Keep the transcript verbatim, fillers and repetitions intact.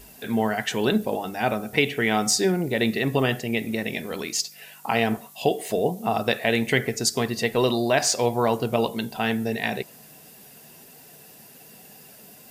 more actual info on that on the Patreon soon, getting to implementing it and getting it released. I am hopeful uh, that adding trinkets is going to take a little less overall development time than adding